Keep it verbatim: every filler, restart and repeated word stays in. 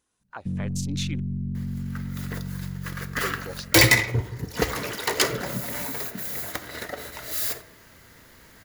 I fancy she...